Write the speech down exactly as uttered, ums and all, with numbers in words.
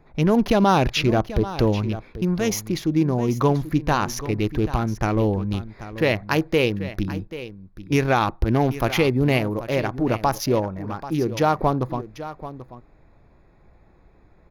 E non chiamarci non rappettoni, chiamarci investi su di noi gonfi tasche dei tuoi pantaloni. pantaloni. Cioè, ai tempi, cioè, ai tempi il rap non il facevi rap, un euro, facevi era pura passione, era pura ma passione, io già quando fa...